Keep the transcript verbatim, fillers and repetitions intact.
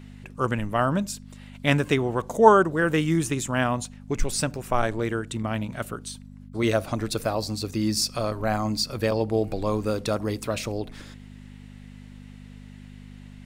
urban environments, and that they will record where they use these rounds, which will simplify later demining efforts. We have hundreds of thousands of these uh, rounds available below the D U D rate threshold.